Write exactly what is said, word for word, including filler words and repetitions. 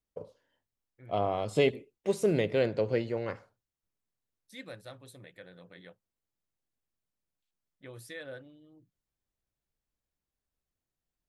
嗯，呃，所以不是每个人都会用啊。基本上不是每个人都会用，有些人